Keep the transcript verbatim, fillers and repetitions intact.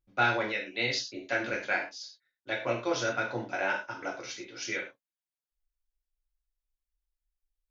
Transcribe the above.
Va guanyar diners pintant retrats, la qual cosa va comparar amb la prostitució.